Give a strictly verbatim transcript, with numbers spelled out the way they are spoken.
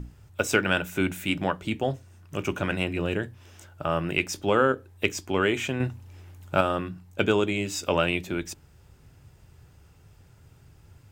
a certain amount of food feed more people, which will come in handy later. Um, the explorer exploration um, abilities allow you to ex-